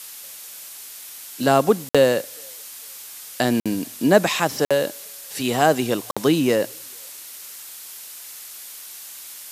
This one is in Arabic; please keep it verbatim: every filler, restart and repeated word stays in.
لا بد أن نبحث في هذه القضية